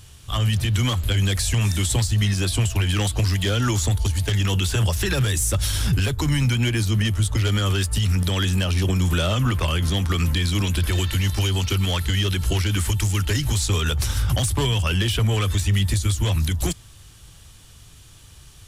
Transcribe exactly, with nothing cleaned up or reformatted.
Invité demain à une action de sensibilisation sur les violences conjugales au centre hospitalier Nord de Sèvres fait la messe. La commune de Nueil-les-Aubiers est plus que jamais investie dans les énergies renouvelables. Par exemple, des zones ont été retenues pour éventuellement accueillir des projets de photovoltaïque au sol. En sport, les Chamois ont la possibilité ce soir de